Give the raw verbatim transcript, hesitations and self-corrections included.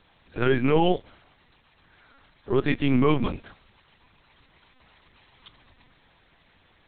there is no rotating movement.